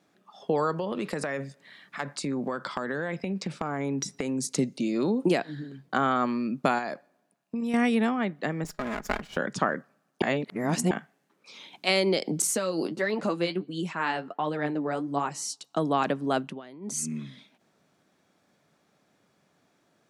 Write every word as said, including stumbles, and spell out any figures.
horrible because I've had to work harder, I think, to find things to do. Yeah. Mm-hmm. Um, but yeah, you know, I, I miss going outside. Sure, it's hard. I, You're awesome. Yeah. And so during COVID, we have all around the world lost a lot of loved ones. Mm.